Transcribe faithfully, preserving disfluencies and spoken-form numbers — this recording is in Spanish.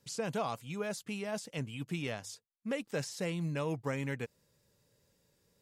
percent off U S P S and U P S. Make the same no-brainer to